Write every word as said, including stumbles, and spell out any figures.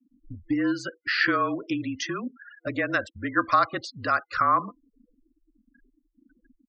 Biz Show eighty-two. Again, that's bigger pockets dot com.